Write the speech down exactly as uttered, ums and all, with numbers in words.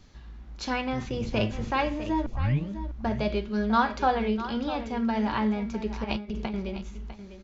China says the exercises are wrong, but that it will not tolerate any attempt by the island to declare independence.